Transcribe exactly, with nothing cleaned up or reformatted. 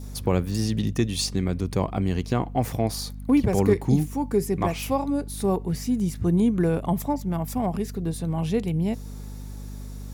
c'est pour la visibilité du cinéma d'auteur américain en France. Oui, parce qu'il faut que ces marche. plateformes soient aussi disponibles en France, mais enfin, on risque de se manger les miettes.